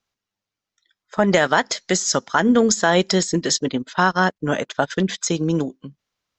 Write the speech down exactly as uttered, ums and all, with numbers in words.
Von der Watt bis zur Brandungsseite sind es mit dem Fahrrad nur etwa fünfzehn Minuten.